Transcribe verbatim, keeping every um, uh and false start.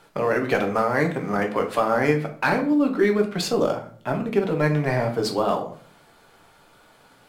Alright, we got a nine and a nine point five. I will agree with Priscilla. I'm going to give it a nine point five as well.